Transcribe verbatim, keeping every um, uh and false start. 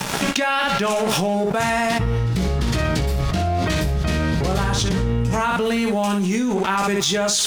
God, don't hold back. Well, I should probably warn you, I'll be just